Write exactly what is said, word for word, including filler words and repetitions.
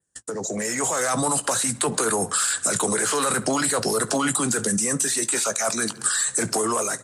pero con ellos hagámonos pasitos, pero al Congreso de la República, Poder Público Independiente, sí hay que sacarle el, el pueblo a la